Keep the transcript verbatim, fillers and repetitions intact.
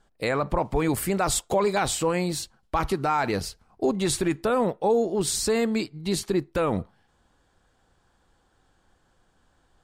ela propõe o fim das coligações partidárias, o distritão ou o semidistritão.